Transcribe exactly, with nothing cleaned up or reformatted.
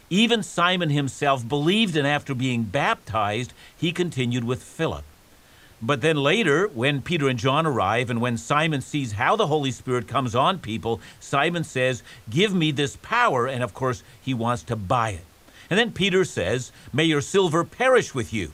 Even Simon himself believed, and after being baptized, he continued with Philip. But then later, when Peter and John arrive, and when Simon sees how the Holy Spirit comes on people, Simon says, "Give me this power," and of course, he wants to buy it. And then Peter says, "May your silver perish with you."